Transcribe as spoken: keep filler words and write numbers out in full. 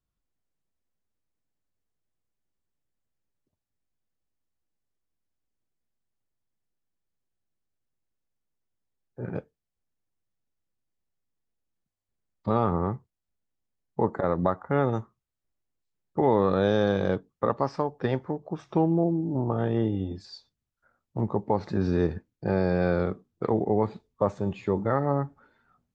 É, aham. Pô, cara, bacana. Pô, é, para passar o tempo, eu costumo mais. Como que eu posso dizer? É, eu, eu gosto bastante de jogar.